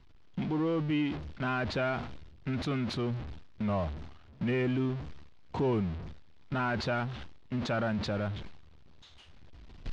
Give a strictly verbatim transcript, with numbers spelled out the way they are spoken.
Mkpụrụ obi na-acha ntụ ntụ nọ n'elu cone na-acha nchara nchara.